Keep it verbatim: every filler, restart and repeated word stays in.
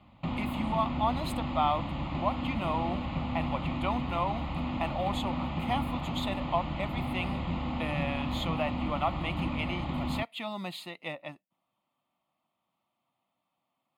If you are honest about what you know and what you don't know, and also are careful to set up everything uh, so that you are not making any conceptual mistakes, uh, uh,